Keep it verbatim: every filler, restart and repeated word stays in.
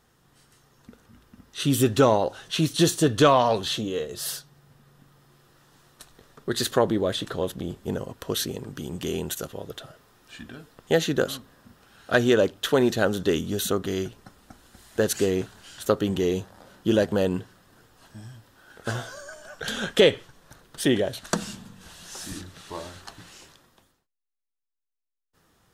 She's a doll. She's just a doll, she is. Which is probably why she calls me, you know, a pussy and being gay and stuff all the time. She does? Yeah, she does. Oh. I hear like twenty times a day, you're so gay. That's gay. Stop being gay. You like men. Yeah. Okay. See you guys. See you. Bye.